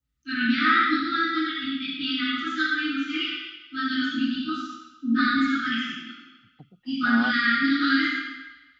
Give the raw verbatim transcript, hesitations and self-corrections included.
Pero ya no tomando en en en que la cosa se va poniendo seria cuando los amiguitos van desapareciendo. Y cuando Ah. la no, ahora es